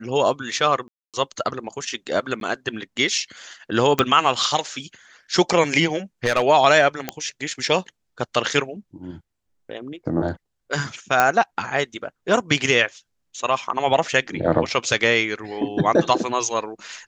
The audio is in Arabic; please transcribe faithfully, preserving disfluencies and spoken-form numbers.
اللي هو قبل شهر بالظبط، قبل ما اخش الج- قبل ما اقدم للجيش، اللي هو بالمعنى الحرفي شكرا ليهم، هي روقوا عليا قبل ما اخش الجيش بشهر، كتر خيرهم. مم. فاهمني؟ تمام. فلا عادي بقى، يا رب يجي لي اعفاء. بصراحة أنا ما بعرفش أجري يا رب. وأشرب سجاير وعندي ضعف نظر و...